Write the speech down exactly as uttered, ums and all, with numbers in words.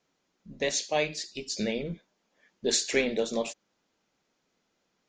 Despite its name, the strain does not